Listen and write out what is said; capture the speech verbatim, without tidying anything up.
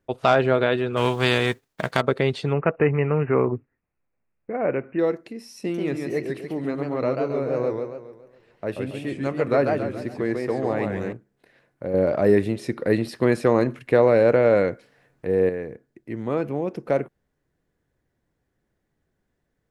voltar a jogar de novo e aí acaba que a gente nunca termina um jogo. Cara, pior que sim, assim, é que, tipo, minha namorada, ela, ela, a gente, na verdade, a gente se conheceu online, né? É, aí a gente se, a gente se conheceu online porque ela era é, irmã de um outro cara